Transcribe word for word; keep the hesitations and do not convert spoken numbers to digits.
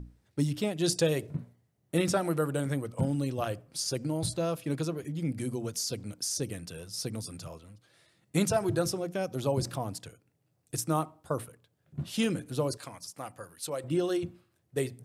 But you can't just take, anytime we've ever done anything with only like signal stuff, you know, because you can Google what sign, SIGINT is, signals intelligence. Anytime we've done something like that, there's always cons to it. It's not perfect. Human, there's always cons. It's not perfect. So ideally, they